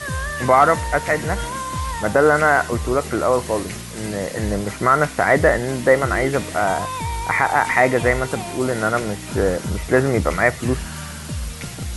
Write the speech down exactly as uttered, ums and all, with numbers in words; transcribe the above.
بعرف اسعد نفسي. ما ده اللي انا قلته لك في الاول خالص، ان ان مش معنى السعاده ان دايما عايز ابقى احقق حاجه زي ما انت بتقول، ان انا مش مش لازم يبقى معايا فلوس